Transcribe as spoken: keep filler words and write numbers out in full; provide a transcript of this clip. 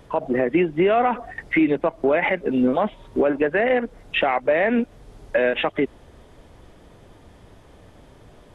قبل هذه الزيارة في نطاق واحد، أن مصر والجزائر شعبان شقيق.